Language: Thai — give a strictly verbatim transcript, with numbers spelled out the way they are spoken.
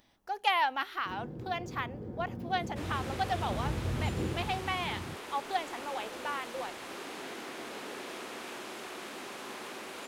ก็แกมาหาเพื่อนฉันว่าเพื่อนฉันทำแล้วก็จะบอกว่าแบบไม่ให้แม่เอาเพื่อนฉันมาไว้ที่บ้านด้วย